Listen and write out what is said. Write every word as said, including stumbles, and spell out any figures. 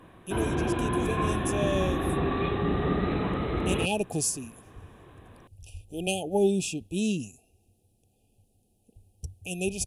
You know, you just get feelings of inadequacy. You're not where you should be. And they just